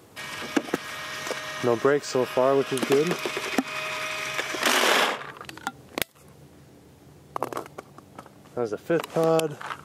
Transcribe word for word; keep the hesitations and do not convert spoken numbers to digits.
No brakes so far, which is good. That was the fifth pod.